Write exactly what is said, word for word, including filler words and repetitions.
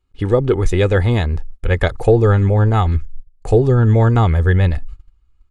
He rubbed it with the other hand, but it got colder and more numb, colder and more numb every minute.